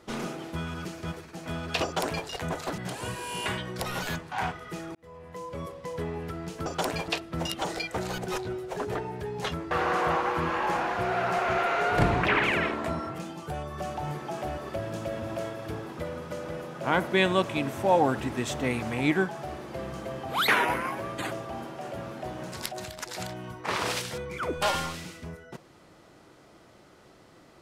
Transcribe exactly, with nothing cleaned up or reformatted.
I've been looking forward to this day, Mater.